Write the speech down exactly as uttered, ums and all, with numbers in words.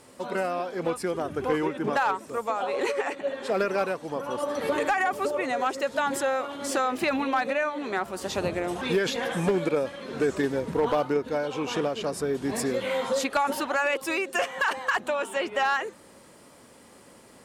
Prea emoționată că e ultima. Da, fostă. Probabil. Și alergarea cum a fost? Alergarea a fost bine, mă așteptam să, să fie mult mai greu, nu mi-a fost așa de greu. Ești mândră de tine, probabil că ai ajuns și la șasea ediție. Și că am supraviețuit douăzeci de ani.